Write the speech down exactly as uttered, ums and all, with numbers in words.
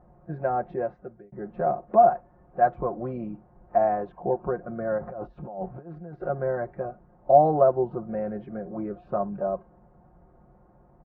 is not just the bigger job. But that's what we, as corporate America, small business America, all levels of management, we have summed up